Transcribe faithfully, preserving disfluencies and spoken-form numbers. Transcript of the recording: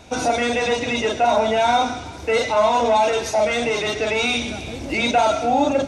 समय दे विच भी जिद्दां होईयां ते आउण वाले समय दे विच भी जी दा पूर्ण